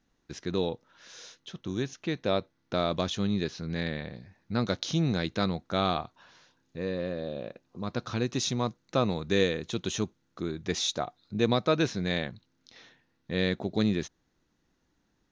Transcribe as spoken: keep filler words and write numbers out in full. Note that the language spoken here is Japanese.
ですけど、ちょっと植え付けてあった場所にですね、なんか菌がいたのか、えーまた枯れてしまったので、ちょっとショックでした。で、またですね、えーここにです